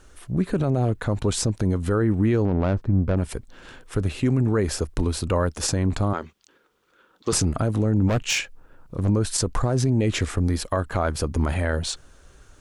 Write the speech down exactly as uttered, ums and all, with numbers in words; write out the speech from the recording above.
we could now accomplish something of very real and lasting benefit for the human race of Pellucidar at the same time. Listen, I've learned much of a most surprising nature from these archives of the Mahars.